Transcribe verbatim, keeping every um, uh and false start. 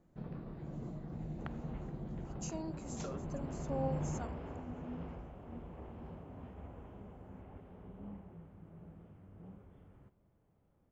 Печеньки с острым соусом.